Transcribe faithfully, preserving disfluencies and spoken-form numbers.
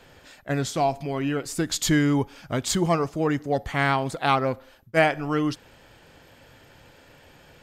in his sophomore year at six two, uh, two hundred forty-four pounds out of Baton Rouge.